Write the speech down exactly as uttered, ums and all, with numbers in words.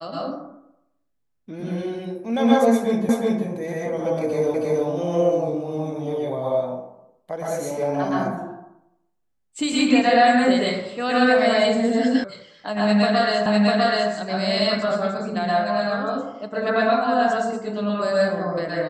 Mm, una vez que intenté, intenté, pero me quedó, me quedó muy, muy, muy aguado. Parecía una masa. Ajá. Sí, literalmente. Qué bueno que me dices eso. A mí me parece, a mí me parece, a mí me pasó algo similar con el arroz. El problema con el arroz es que tú no lo puedes romper.